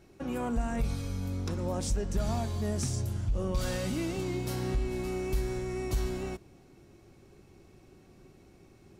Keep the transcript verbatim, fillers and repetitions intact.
Your light and wash the darkness away.